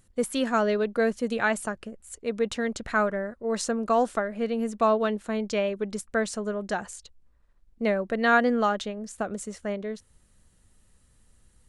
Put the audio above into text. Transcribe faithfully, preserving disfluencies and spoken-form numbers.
The sea holly would grow through the eye sockets, it would turn to powder, or some golfer hitting his ball one fine day would disperse a little dust. No, but not in lodgings, thought Missus Flanders.